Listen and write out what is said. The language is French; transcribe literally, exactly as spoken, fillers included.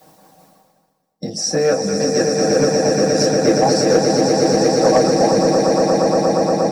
Il sert de médiateur entre les cités anciennes et l'électorat de droite.